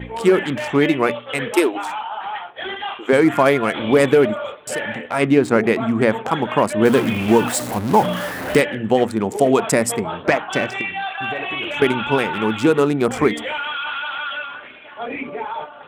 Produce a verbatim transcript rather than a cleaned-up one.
here in trading, right, entails verifying, right, whether the, the ideas, right, that you have come across, whether it works or not. That involves, you know, forward testing, back testing, developing a trading plan, you know, journaling your trades.